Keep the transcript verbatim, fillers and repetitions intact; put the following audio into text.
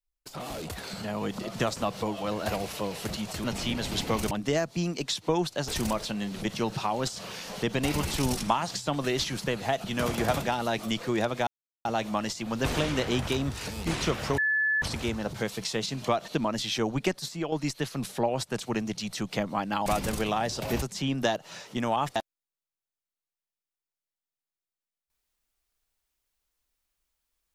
No, it, it does not bode well at all for, for G two. The team, as we spoke about, they're being exposed as too much on individual powers. They've been able to mask some of the issues they've had. You know, you have a guy like Nico, you have a guy like m0NESY. When they're playing the A game, you need to approach the game in a perfect session. But the m0NESY show, we get to see all these different flaws that's within the G two camp right now. But that relies a bit of a team that, you know, after